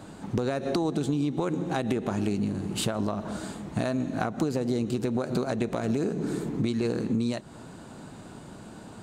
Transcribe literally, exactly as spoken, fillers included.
Beratur tu sendiri pun ada pahalanya, insya-Allah. Dan apa saja yang kita buat tu ada pahala bila niat